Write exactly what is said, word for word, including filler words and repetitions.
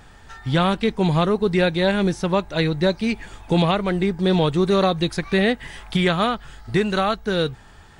यहाँ के कुम्हारों को दिया गया है। हम इस वक्त अयोध्या की कुम्हार मंडी में मौजूद है और आप देख सकते हैं कि यहाँ दिन रात